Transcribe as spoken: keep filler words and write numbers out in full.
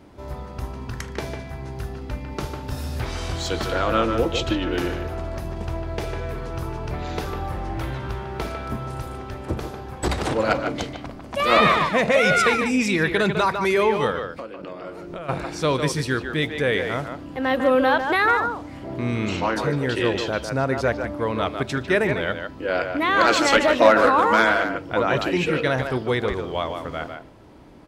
Sit down and watch T V. What happened? Oh. Hey, take it easy, you're gonna knock me over. Uh, so this is your big day, huh? Am I grown up now? Hmm, ten years old, that's not exactly grown up, but you're getting there. Yeah, now can I drive a car? And I think you're gonna have to wait a little while for that.